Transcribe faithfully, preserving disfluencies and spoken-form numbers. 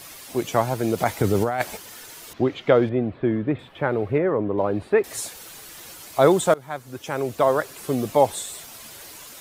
which I have in the back of the rack, which goes into this channel here on the Line six. I also have the channel direct from the Boss